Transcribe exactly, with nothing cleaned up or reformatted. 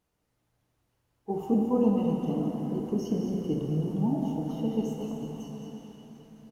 Au football américain, les possibilités de mouvement sont très restreintes.